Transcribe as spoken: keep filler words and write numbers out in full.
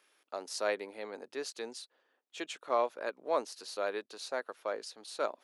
On sighting him in the distance, Chichikov at once decided to sacrifice himself.